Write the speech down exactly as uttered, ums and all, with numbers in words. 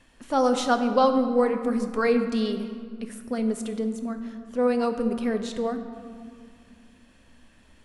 "Fellow shall be well rewarded for his brave deed," exclaimed Mister Dinsmore, throwing open the carriage door.